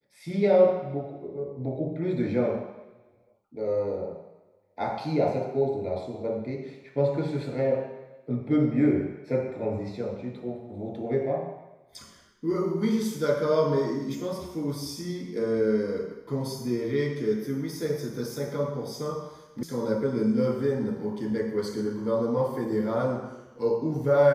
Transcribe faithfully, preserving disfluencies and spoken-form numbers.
S'il y a beaucoup, euh, beaucoup plus de gens euh, acquis à cette cause de la souveraineté, je pense que ce serait un peu mieux, cette transition. Tu trouves, vous ne trouvez pas? Oui, oui, je suis d'accord, mais je pense qu'il faut aussi euh, considérer que, tu sais, oui, c'était cinquante pour cent, mais ce qu'on appelle le lock-in au Québec, où est-ce que le gouvernement fédéral a ouvert